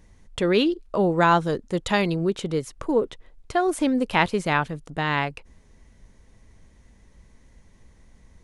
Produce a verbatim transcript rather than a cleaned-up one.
Terry, or rather the tone in which it is put, tells him the cat is out of the bag.